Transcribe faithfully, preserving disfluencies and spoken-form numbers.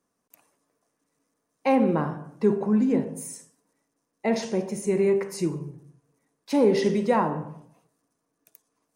Emma, tiu culiez! El spetga sia reacziun. Tgei ei schabegiau?